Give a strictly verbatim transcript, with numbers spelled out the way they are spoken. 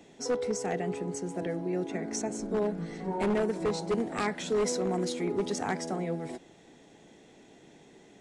Also two side entrances that are wheelchair accessible, and no, the fish didn't actually swim on the street, we just accidentally overfilled.